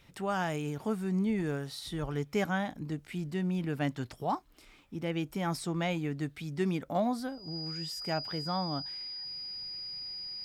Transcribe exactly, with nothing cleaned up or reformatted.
Toi est revenu sur le terrain depuis deux mille vingt-trois. Il avait été en sommeil depuis deux mille onze ou jusqu'à présent.